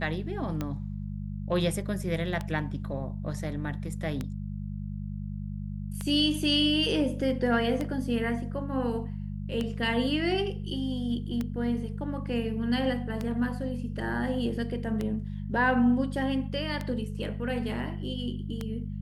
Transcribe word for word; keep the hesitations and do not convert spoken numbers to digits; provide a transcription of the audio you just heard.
Caribe o no? ¿O ya se considera el Atlántico, o sea, el mar que está ahí? Sí, sí, este todavía se considera así como el Caribe y, y pues es como que una de las playas más solicitadas y eso que también va mucha gente a turistear por allá y,